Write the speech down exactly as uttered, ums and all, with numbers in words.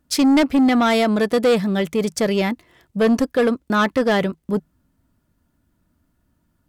ഛിന്നഭിന്നമായ മൃതദേഹങ്ങൾ തിരിച്ചറിയാൻ ബന്ധുക്കളും നാട്ടുകാരും ബുദ്ധിമുട്ടുകയാണ്